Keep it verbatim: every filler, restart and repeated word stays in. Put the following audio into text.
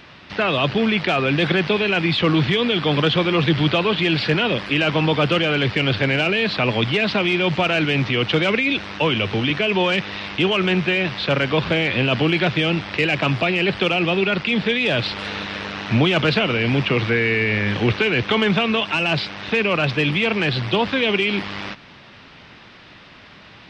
Ha publicado el decreto de la disolución del Congreso de los Diputados y el Senado y la convocatoria de elecciones generales, algo ya sabido para el veintiocho de abril. Hoy lo publica el B O E. Igualmente se recoge en la publicación que la campaña electoral va a durar quince días. Muy a pesar de muchos de ustedes, comenzando a las cero horas del viernes doce de abril